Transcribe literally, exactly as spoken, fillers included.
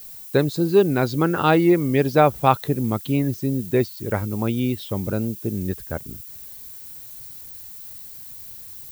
تٔمۍ سٕنٛزِ نظمن آیہِ مرزا فاخر مکین سٕنٛدِ دٔسۍ رہنُمٲیی سوٚمبرن تہٕ نِتھ کرنہٕ۔